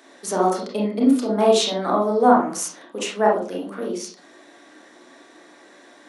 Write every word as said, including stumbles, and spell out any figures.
resulted in inflammation of the lungs, which rapidly increased.